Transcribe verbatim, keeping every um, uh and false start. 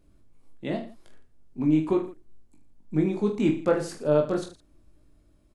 Ya, mengikut mengikuti pers, uh, pers